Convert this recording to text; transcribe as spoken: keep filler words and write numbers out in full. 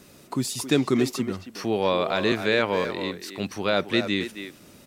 écosystème comestible pour euh, aller vers euh, et ce qu'on pourrait appeler des